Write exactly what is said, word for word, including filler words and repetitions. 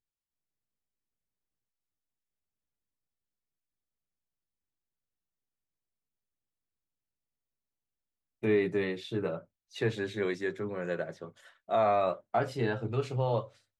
对对，是的，确实是有一些中国人在打球，呃，而且很多时候，